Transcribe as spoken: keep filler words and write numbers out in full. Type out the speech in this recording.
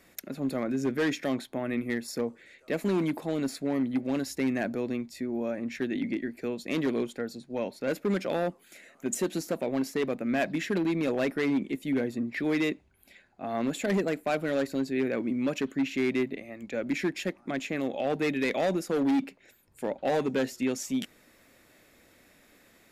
That's what I'm talking about. This is a very strong spawn in here, so definitely when you call in a swarm, you want to stay in that building to uh, ensure that you get your kills and your lodestars as well. So that's pretty much all the tips and stuff I want to say about the map. Be sure to leave me a like rating if you guys enjoyed it. Um, let's try to hit like five hundred likes on this video. That would be much appreciated. And uh, be sure to check my channel all day today, all this whole week, for all the best D L C.